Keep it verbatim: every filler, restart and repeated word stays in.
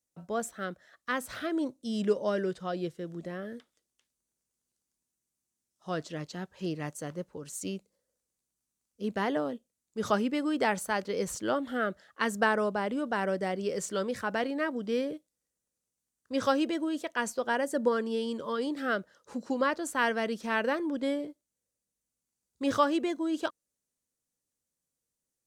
باز هم از همین ایل و آل و طایفه بودند؟ حاج رجب حیرت زده پرسید: ای بلال، میخواهی بگویی در صدر اسلام هم از برابری و برادری اسلامی خبری نبوده؟ میخواهی بگویی که قصد و غرض بانی این آیین هم حکومت و سروری کردن بوده؟ میخواهی بگویی که